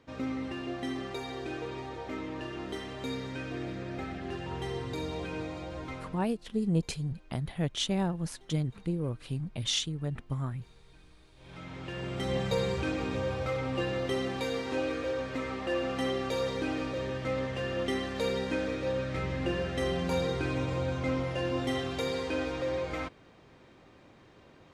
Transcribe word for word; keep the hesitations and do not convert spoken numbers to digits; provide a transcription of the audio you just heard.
Quietly knitting, and her chair was gently rocking as she went by.